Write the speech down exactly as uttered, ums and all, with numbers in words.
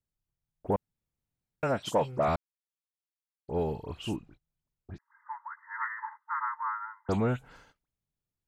구원할 수가 없다. 어, 수, 점을